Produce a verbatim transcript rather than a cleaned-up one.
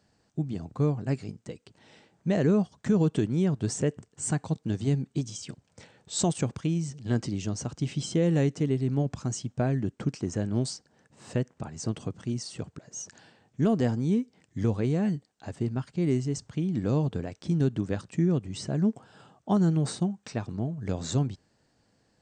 ou bien encore la Green Tech. Mais alors, que retenir de cette cinquante-neuvième édition ? Sans surprise, l'intelligence artificielle a été l'élément principal de toutes les annonces faites par les entreprises sur place. L'an dernier, L'Oréal avait marqué les esprits lors de la keynote d'ouverture du salon en annonçant clairement leurs ambitions.